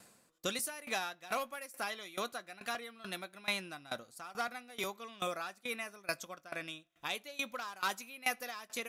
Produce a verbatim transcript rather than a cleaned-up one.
తొలిసారిగా గర్వపడే స్థాయిలో యువత ఘనకార్యంలో నిమగ్నమైందన్నారు. సాధారణంగా యువకులను రాజకీయ నేతలు రెచ్చగొడతారని, అయితే ఇప్పుడు ఆ రాజకీయ నేతలే ఆశ్చర్య